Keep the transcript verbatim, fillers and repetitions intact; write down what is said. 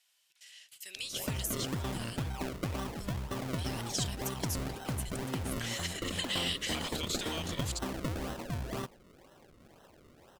Für mich fühlt es sich runter an. Ja, ich schreibe jetzt auch nicht so komplizierte Texte. Aber trotzdem auch oft.